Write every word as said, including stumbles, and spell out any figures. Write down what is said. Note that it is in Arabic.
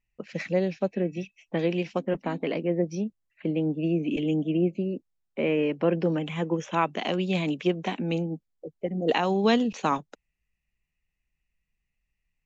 في خلال الفترة دي تستغلي الفترة بتاعة الأجازة دي في الإنجليزي. الإنجليزي آه، برضو منهجه صعب قوي، يعني بيبدأ من الترم الأول صعب.